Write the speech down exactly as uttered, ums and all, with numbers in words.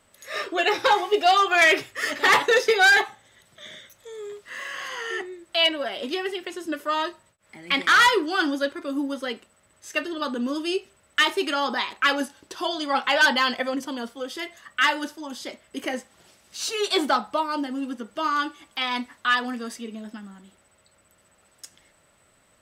With Whoopi Goldberg. That's she was. Anyway, if you haven't seen Princess and the Frog, and I, one, was like people who was like skeptical about the movie, I take it all back. I was totally wrong. I bowed down to everyone who told me I was full of shit. I was full of shit because she is the bomb. That movie was the bomb, and I want to go see it again with my mommy.